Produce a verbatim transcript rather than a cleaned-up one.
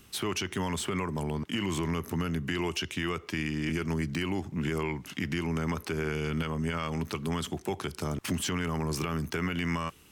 Sve očekivano, sve normalno. Iluzorno je po meni bilo očekivati jednu idilu, jer idilu nemate, nemam ja unutar Domovinskog pokreta. Funkcioniramo na zdravim temeljima.